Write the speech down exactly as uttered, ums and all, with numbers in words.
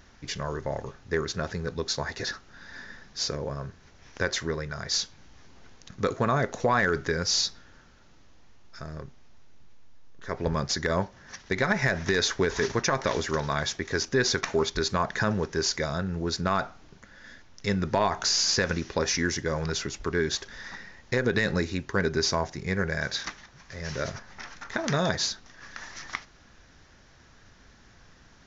H and R revolver. There is nothing that looks like it. So um, that's really nice. But when I acquired this uh, a couple of months ago, the guy had this with it, which I thought was real nice, because this, of course, does not come with this gun, was not in the box seventy plus years ago when this was produced. Evidently, he printed this off the internet, and uh, kind of nice.